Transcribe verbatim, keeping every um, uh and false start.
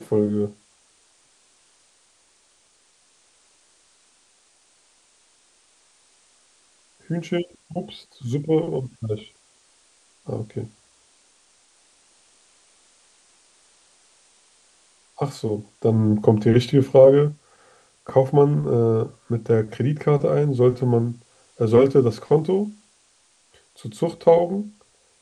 folge Hühnchen, Obst, Suppe und Fleisch. Ah, okay. Ach so, dann kommt die richtige Frage. Kauft man äh, mit der Kreditkarte ein, sollte man, äh, sollte das Konto zur Zucht taugen,